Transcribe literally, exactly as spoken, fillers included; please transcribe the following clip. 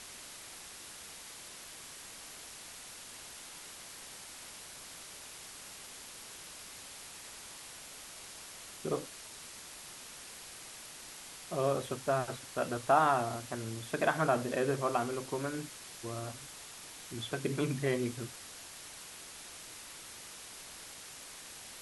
شوف. اه شفتها شفتها ده بتاع، كان مش فاكر احمد عبد القادر هو اللي عامل له كومنت، ومش فاكر مين تاني كده.